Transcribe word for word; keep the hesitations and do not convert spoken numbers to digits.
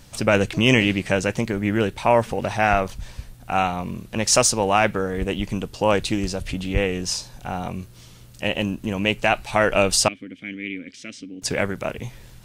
by the community, because I think it would be really powerful to have um, an accessible library that you can deploy to these F P G As, um, and, and you know, make that part of software-defined radio accessible to everybody.